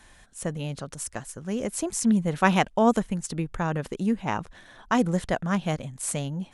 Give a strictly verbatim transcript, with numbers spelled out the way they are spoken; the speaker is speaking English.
said the angel disgustedly. "It seems to me that if I had all the things to be proud of that you have, I'd lift up my head and sing."